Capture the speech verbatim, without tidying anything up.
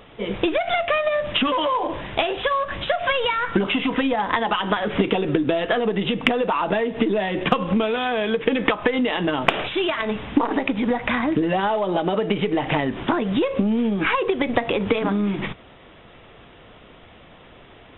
ازيك يا كلب؟ شو؟ ايه شو؟ شو فيها؟ لك شو شو فيها؟ انا بعد ناقصني كلب بالبيت، انا بدي اجيب كلب على بيتي ليه؟ طب ملال فين مكفيني انا؟ شو يعني؟ ما بدك تجيب لك كلب؟ لا والله ما بدي اجيب لك كلب. طيب مم. هيدي بنتك قدامك.